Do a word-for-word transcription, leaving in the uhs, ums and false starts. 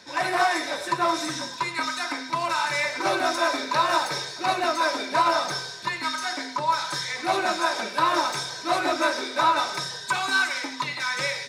哎哎，这东西今年我这边过来的，老了没拿了，老了没拿了，今年我这边过来的，老了没拿了，老了没拿了。